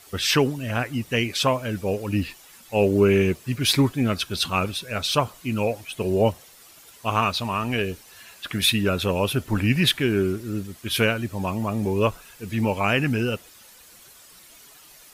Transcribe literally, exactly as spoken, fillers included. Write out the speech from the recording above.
situation er i dag så alvorlig, og øh, de beslutninger, der skal træffes, er så enormt store, og har så mange, øh, skal vi sige, altså også politisk øh, besværlige på mange, mange måder. Vi må regne med, at